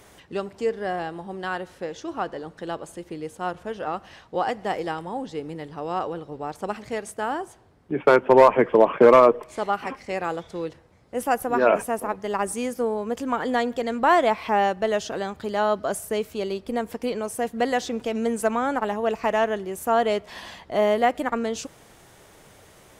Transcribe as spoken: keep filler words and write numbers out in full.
اليوم كثير مهم نعرف شو هذا الانقلاب الصيفي اللي صار فجأة وأدى إلى موجة من الهواء والغبار. صباح الخير أستاذ. يسعد صباحك. صباح خيرات. صباحك خير على طول. يسعد صباحك أستاذ عبد العزيز. ومثل ما قلنا يمكن امبارح بلش الانقلاب الصيفي اللي كنا مفكرين إنه الصيف بلش يمكن من زمان على هو الحرارة اللي صارت، لكن عم نشوف